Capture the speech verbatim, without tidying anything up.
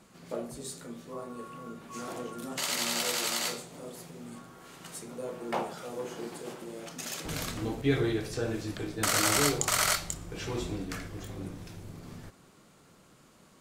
В политическом плане между нашими народами и государствами всегда были хорошие, теплые отношения. Но первый официальный визит президента Анголы пришлось не делать.